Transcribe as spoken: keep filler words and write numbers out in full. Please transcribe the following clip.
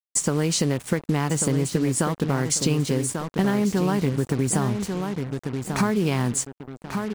Installation at Frick Madison is the result of our exchanges, and I am delighted with the result. Party ads.